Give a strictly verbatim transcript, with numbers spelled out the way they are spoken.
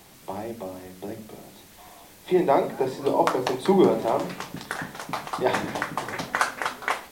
Bye Bye Blackbird. Vielen Dank, dass Sie so aufmerksam zugehört haben. Ja.